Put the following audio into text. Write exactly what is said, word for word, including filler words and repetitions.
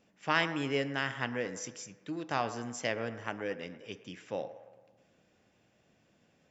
five million nine hundred and sixty two thousand seven hundred and eighty four